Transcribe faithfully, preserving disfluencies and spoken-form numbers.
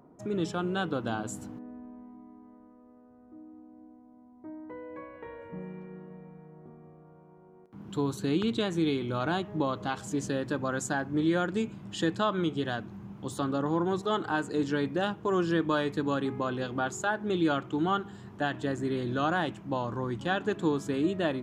می نشان نداده است. توسعه جزیره لارک با تخصیص اعتبار صد میلیاردی شتاب میگیرد. استاندار هرمزگان از اجرای ده پروژه با اعتباری بالغ بر صد میلیارد تومان در جزیره لارک با رویکرد توسعه‌ای در این